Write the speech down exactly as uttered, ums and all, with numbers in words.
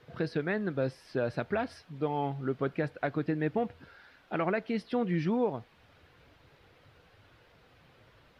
après semaine bah, sa, sa place dans le podcast À côté de mes pompes. Alors la question du jour,